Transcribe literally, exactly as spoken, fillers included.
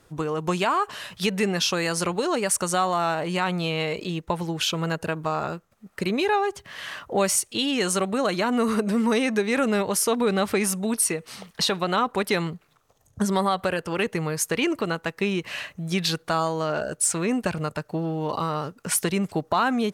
били. Бо я, єдине, що я зробила, я сказала Яні і Павлу, що мене треба кремірувати. Ось, і зробила Яну моєю довіреною особою на Фейсбуці, щоб вона потім змогла перетворити мою сторінку на такий діджитал-цвинтар, на таку а, сторінку пам'яті.